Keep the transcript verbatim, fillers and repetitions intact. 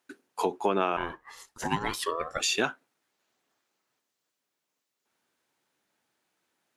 걷거나 다니는 것이야?